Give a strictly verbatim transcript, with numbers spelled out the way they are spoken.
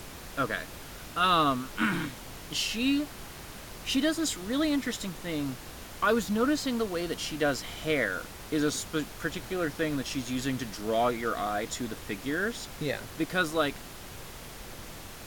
Okay. Um, she, she does this really interesting thing. I was noticing the way that she does hair is a sp- particular thing that she's using to draw your eye to the figures. Yeah. Because, like,